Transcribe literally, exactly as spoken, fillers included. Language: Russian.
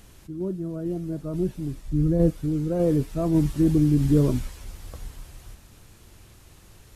Сегодня военная промышленность является в Израиле самым прибыльным делом.